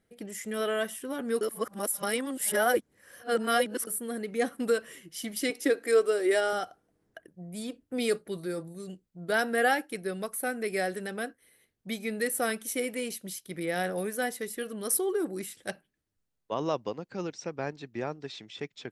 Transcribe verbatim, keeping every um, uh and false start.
düşünüyorlar, araştırıyorlar mı? Yoksa mas maymunmuş ya. Naybısında hani bir anda şimşek çakıyordu ya deyip mi yapılıyor? Bu, ben merak ediyorum. Bak sen de geldin hemen. Bir günde sanki şey değişmiş gibi yani. O yüzden şaşırdım. Nasıl oluyor bu işler? Valla bana kalırsa bence bir anda şimşek